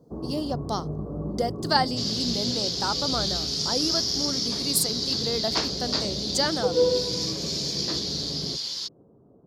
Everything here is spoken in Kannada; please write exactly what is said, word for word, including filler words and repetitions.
ಏಯಪ್ಪ, ಡೆತ್ ವ್ಯಾಲಿಲಿ ನೆನ್ನೆ ತಾಪಮಾನ ಐವತ್ಮೂರು ಡಿಗ್ರಿ ಸೆಂಟಿಗ್ರೇಡ್ ಅಷ್ಟಿತ್ತಂತೆ, ನಿಜಾನಾ?